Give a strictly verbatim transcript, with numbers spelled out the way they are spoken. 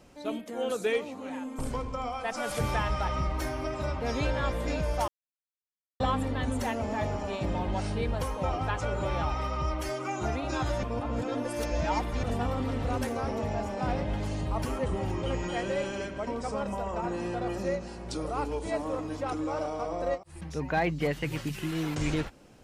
संपूर्ण देश में that has been banned by the Arena Free Fire last man standing type of game, or what gamers call Battle Royale. Arena Free आप प्रसारण मंत्रालय का जो फैसला है, अब से कुछ मिनट पहले बड़ी खबर सरकार की तरफ से राष्ट्रीय सुरक्षा पर खतरे। तो गाइस, जैसे कि पिछली वीडियो